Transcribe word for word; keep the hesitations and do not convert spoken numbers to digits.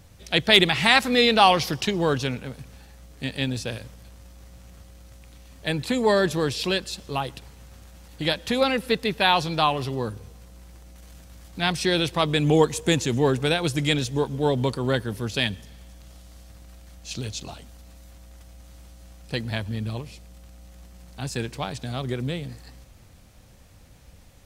They paid him a half a million dollars for two words in, in, in this ad. And two words were Schlitz Light. He got two hundred fifty thousand dollars a word. Now, I'm sure there's probably been more expensive words, but that was the Guinness World Book of Record for saying Schlitz Light. Take me half a million dollars. I said it twice now. I'll get a million.